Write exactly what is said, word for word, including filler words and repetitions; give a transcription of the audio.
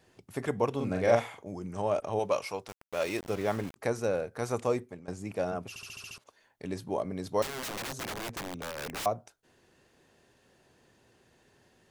فكرة برضه النجاح وإن هو هو بقى شاطر بقى يقدر يعمل كذا كذا تايب من المزيكا. أنا بشوف الأسبوع من أسبوعين نزل أغنية ال- الوعد.